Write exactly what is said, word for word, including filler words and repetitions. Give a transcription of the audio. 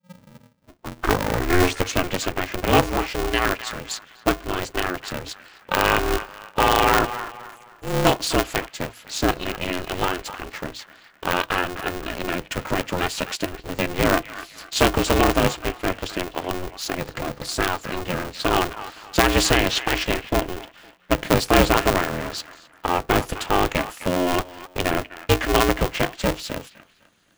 use the term disinformation, love-washing narratives, weaponized narratives, um, are not so effective, certainly in alliance countries, uh, and, and you know, to a greater or less extent within Europe. So, of course, a lot of those have been focusing on, say, the global south, India, and so on. So, as you say, especially important because those other areas are both the target for, you know, economic objectives of